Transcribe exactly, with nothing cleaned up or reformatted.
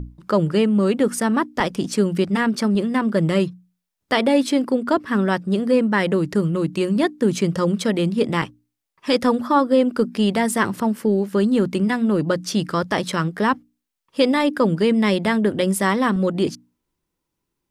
cổng game mới được ra mắt tại thị trường Việt Nam trong những năm gần đây. Tại đây chuyên cung cấp hàng loạt những game bài đổi thưởng nổi tiếng nhất từ truyền thống cho đến hiện đại. Hệ thống kho game cực kỳ đa dạng phong phú với nhiều tính năng nổi bật chỉ có tại Choáng Club. Hiện nay cổng game này đang được đánh giá là một địa